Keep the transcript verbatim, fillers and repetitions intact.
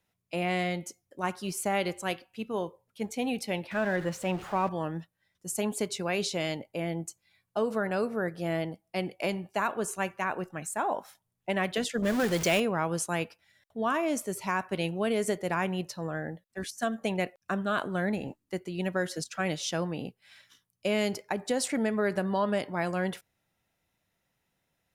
And like you said, it's like people continue to encounter the same problem, the same situation, and over and over again. And, and that was like that with myself. And I just remember the day where I was like, why is this happening? What is it that I need to learn? There's something that I'm not learning that the universe is trying to show me. And I just remember the moment where I learned